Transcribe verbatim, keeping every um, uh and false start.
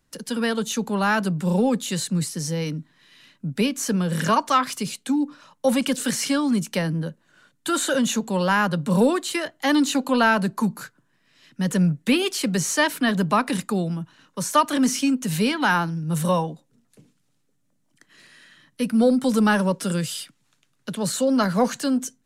terwijl het chocoladebroodjes moesten zijn. Beet ze me ratachtig toe of ik het verschil niet kende. Tussen een chocoladebroodje en een chocoladekoek. Met een beetje besef naar de bakker komen. Was dat er misschien te veel aan, mevrouw? Ik mompelde maar wat terug. Het was zondagochtend